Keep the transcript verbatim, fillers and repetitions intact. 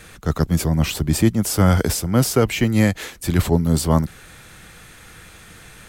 Как отметила наша собеседница, эс эм эс-сообщения, телефонный звонок.